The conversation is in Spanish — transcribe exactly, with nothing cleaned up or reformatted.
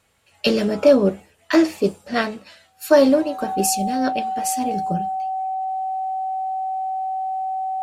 El amateur Alfred Plant fue el único aficionado en pasar el corte.